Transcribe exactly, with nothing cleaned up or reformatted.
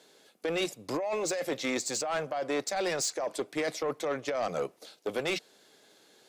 beneath bronze effigies designed by the Italian sculptor Pietro Torrigiano. The Venetian